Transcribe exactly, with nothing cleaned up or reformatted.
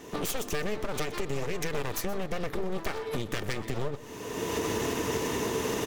sostiene i progetti di rigenerazione delle comunità, interventi